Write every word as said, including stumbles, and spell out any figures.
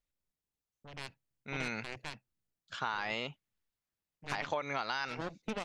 อืมขายขายคนก่อนล้าน